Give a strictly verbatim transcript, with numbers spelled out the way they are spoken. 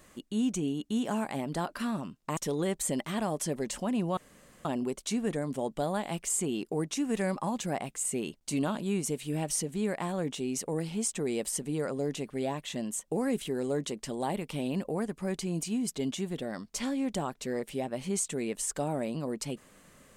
E D E R M dot com. To lips and adults over twenty-one with Juvederm Volbella X C or Juvederm Ultra X C. Do not use if you have severe allergies or a history of severe allergic reactions, or if you're allergic to lidocaine or the proteins used in Juvederm. Tell your doctor if you have a history of scarring or take